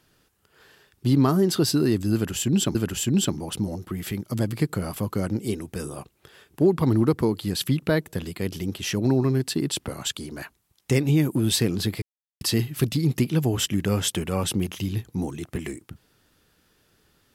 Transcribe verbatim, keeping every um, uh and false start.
Vi er meget interesserede i at vide, hvad du synes om, hvad du synes om vores morgenbriefing, og hvad vi kan gøre for at gøre den endnu bedre. Brug et par minutter på at give os feedback. Der ligger et link i shownoterne til et spørgeskema. Den her udsendelse kan til, fordi en del af vores lyttere støtter os med et lille månedligt beløb.